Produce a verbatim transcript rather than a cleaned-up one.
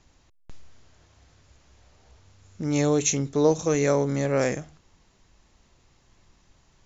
мне очень плохо я умираю